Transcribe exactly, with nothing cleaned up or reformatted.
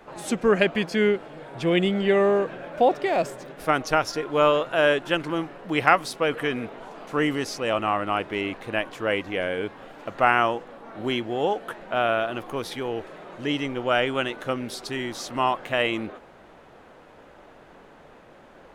Super happy to joining your podcast. Fantastic. Well, uh, gentlemen, we have spoken previously on R N I B Connect Radio about WeWalk, uh, and of course you're leading the way when it comes to smart cane